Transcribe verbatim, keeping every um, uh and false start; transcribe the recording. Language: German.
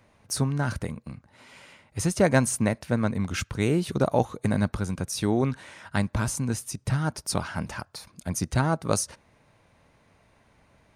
zum Nachdenken. Es ist ja ganz nett, wenn man im Gespräch oder auch in einer Präsentation ein passendes Zitat zur Hand hat. Ein Zitat, was